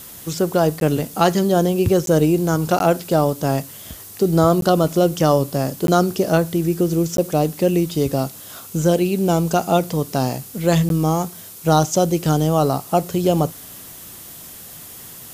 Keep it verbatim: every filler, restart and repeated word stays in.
और सब्सक्राइब कर लें। आज हम जानेंगे कि ज़रीर नाम का अर्थ क्या होता है, तो नाम का मतलब क्या होता है। तो नाम के अर्थ टीवी को ज़रूर सब्सक्राइब कर लीजिएगा। ज़रीर नाम का अर्थ होता है रहनुमा, रास्ता दिखाने वाला। अर्थ या मत